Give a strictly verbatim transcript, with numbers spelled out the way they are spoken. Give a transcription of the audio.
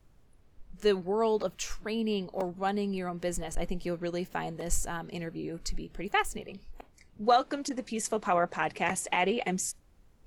the world of training or running your own business, I think you'll really find this um, interview to be pretty fascinating. Welcome to the Peaceful Power Podcast, Addie. I'm